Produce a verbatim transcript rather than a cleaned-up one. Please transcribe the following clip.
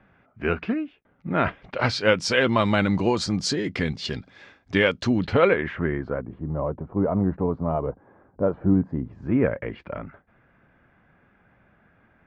Wirklich? Na, das erzähl mal meinem großen Seekindchen. Der tut höllisch weh, seit ich ihn mir heute früh angestoßen habe. Das fühlt sich sehr echt an.